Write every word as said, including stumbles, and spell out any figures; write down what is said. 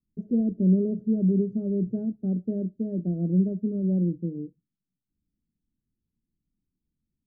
Askea, teknologia, burujabetza, parte hartzea eta gardentasuna behar ditugu.